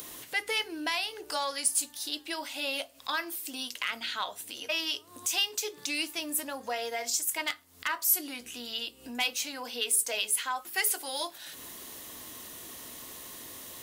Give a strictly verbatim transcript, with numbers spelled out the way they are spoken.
But their main goal is to keep your hair on fleek and healthy. They tend to do things in a way that is just going to absolutely make sure your hair stays healthy. First of all,